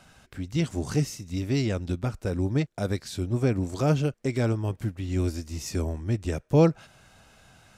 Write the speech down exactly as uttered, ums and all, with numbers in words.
Puis dire vous récidivez Yann de Bartholomé avec ce nouvel ouvrage également publié aux éditions Mediapol.